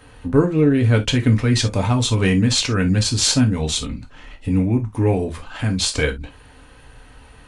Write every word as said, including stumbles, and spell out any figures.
Burglary had taken place at the house of a Mister and Missus Samuelson in Wood Grove, Hampstead.